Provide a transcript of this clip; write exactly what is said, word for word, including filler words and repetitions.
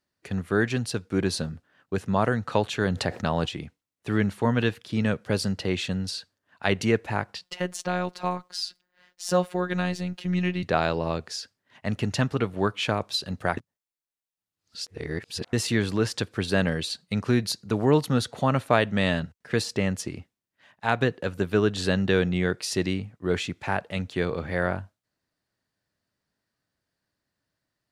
Convergence of Buddhism with Modern Culture and Technology, through informative keynote presentations, idea-packed TED-style talks, self-organizing community dialogues, and contemplative workshops and practice. This year's list of presenters includes the world's most quantified man, Chris Dancy, abbot of the Village Zendo in New York City, Roshi Pat Enkyo O'Hara,